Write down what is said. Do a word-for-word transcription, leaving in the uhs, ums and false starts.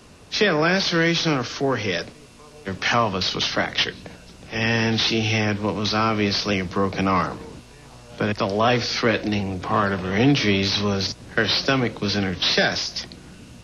She had a laceration on her forehead. Her pelvis was fractured. And she had what was obviously a broken arm. But the life-threatening part of her injuries was her stomach was in her chest.